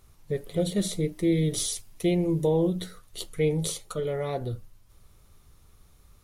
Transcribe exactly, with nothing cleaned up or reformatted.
The closest city is Steamboat Springs, Colorado.